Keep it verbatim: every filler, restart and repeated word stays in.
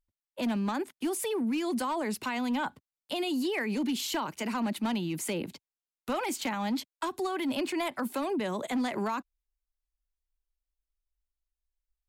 In a month, you'll see real dollars piling up. In a year, you'll be shocked at how much money you've saved. Bonus challenge, upload an internet or phone bill and let Rock